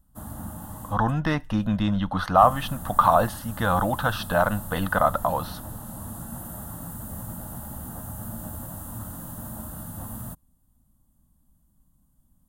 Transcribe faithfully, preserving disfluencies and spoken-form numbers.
Runde gegen den jugoslawischen Pokalsieger Roter Stern Belgrad aus.